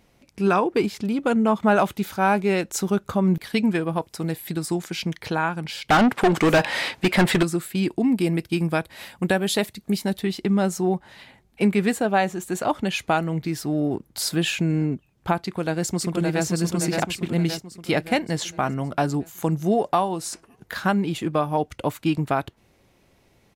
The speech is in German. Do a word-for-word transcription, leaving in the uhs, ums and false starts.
glaube ich, lieber noch mal auf die Frage zurückkommen, kriegen wir überhaupt so einen philosophischen, klaren Standpunkt oder wie kann Philosophie umgehen mit Gegenwart? Und da beschäftigt mich natürlich immer so, in gewisser Weise ist es auch eine Spannung, die so zwischen Partikularismus und Universalismus sich abspielt, nämlich die Erkenntnisspannung. Also von wo aus kann ich überhaupt auf Gegenwart